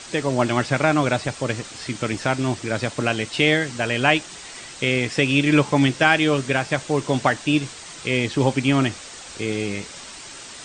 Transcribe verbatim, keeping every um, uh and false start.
con Waldemar Serrano. Gracias por sintonizarnos, gracias por darle share, darle like, eh, seguir en los comentarios, gracias por compartir eh, sus opiniones. Eh,